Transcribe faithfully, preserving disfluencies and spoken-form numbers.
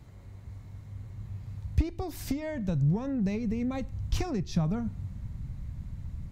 People feared that one day they might kill each other